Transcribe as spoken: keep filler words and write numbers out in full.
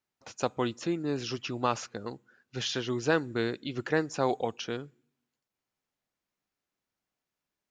"Dowódca policyjny zrzucił maskę, wyszczerzył zęby i wykręcał oczy."